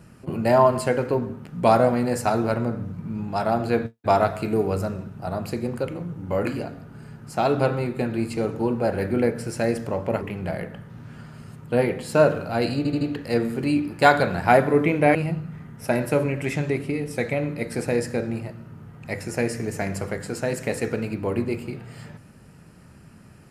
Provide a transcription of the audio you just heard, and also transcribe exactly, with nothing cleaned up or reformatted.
नया ऑनसेट है तो बारह महीने साल भर में आराम से बारह किलो वज़न आराम से गेन कर लो, बढ़िया। साल भर में you can reach your goal by regular exercise, proper protein diet. Right sir, I eat every, क्या करना है? हाई प्रोटीन डाइट है, साइंस ऑफ न्यूट्रिशन देखिए। सेकंड, एक्सरसाइज करनी है, एक्सरसाइज के लिए साइंस ऑफ एक्सरसाइज, कैसे बनेगी बॉडी देखिए।